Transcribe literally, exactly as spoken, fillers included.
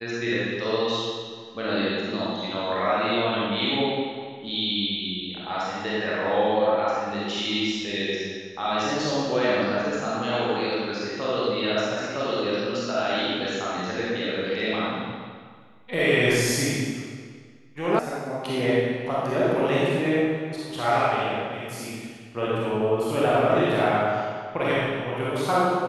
directos, bueno, directos no, sino radio en vivo y hacen de terror, hacen de chistes. A veces son buenos, a veces están muy aburridos, pero es que todos los días, casi todos los días uno estar ahí, pues también se le pierde el quema, ¿no? Eh, sí, yo la como que cuando iba al colegio escuchaba la radio en sí, pero yo esto de la radio ya, por ejemplo, como yo no salgo